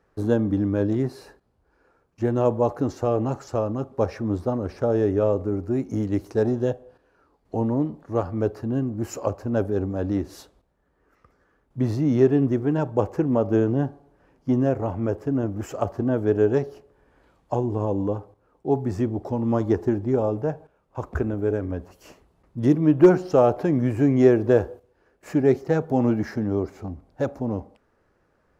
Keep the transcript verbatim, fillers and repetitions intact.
Bizden bilmeliyiz. Cenab-ı Hakk'ın sağanak sağanak başımızdan aşağıya yağdırdığı iyilikleri de onun rahmetinin vüs'atine vermeliyiz. Bizi yerin dibine batırmadığını yine rahmetinin vüs'atine vererek Allah Allah, o bizi bu konuma getirdiği halde hakkını veremedik. yirmi dört saatin yüzün yerde. Sürekli hep onu düşünüyorsun. Hep onu.